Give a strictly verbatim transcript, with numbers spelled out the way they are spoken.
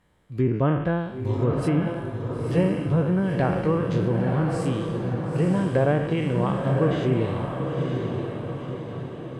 ᱵᱤᱨᱵᱟᱱᱴᱟ ᱵᱷᱩᱜᱚᱛ ᱥᱤᱝ ᱨᱮᱱ ᱵᱷᱟᱹᱜᱽᱱᱟᱹ ᱰᱟᱠᱛᱚᱨ ᱡᱚᱜᱽᱢᱳᱦᱚᱱ ᱥᱤ ᱨᱮᱱᱟᱜ ᱫᱟᱨᱟᱭᱛᱮ ᱱᱚᱣᱟ ᱟᱸᱜᱚᱪ ᱦᱩᱭ ᱞᱮᱱᱟ।